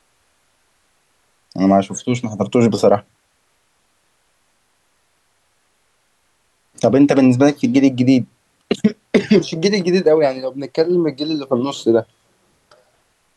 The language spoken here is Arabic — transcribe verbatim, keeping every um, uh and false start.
انا ما شفتوش، ما حضرتوش بصراحة. طب انت بالنسبة لك في الجيل الجديد مش الجيل الجديد قوي يعني، لو بنتكلم الجيل اللي في النص ده.